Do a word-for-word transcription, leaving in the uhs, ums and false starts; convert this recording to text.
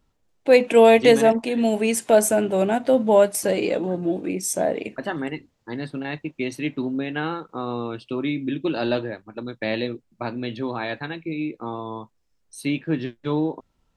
जी मैंने पेट्रोटिज्म की मूवीज पसंद हो ना तो बहुत सही है वो मूवीज सारी। अच्छा मैंने मैंने सुना है कि केसरी टू में ना स्टोरी बिल्कुल अलग है। मतलब मैं पहले भाग में जो आया था ना कि अ, सिख जो